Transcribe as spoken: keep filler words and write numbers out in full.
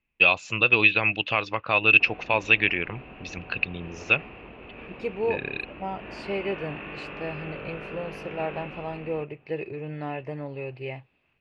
Ve aslında ve o yüzden bu tarz vakaları çok fazla görüyorum bizim kliniğimizde. Peki bu Ee, sana şey dedin işte hani influencerlardan falan gördükleri ürünlerden oluyor diye.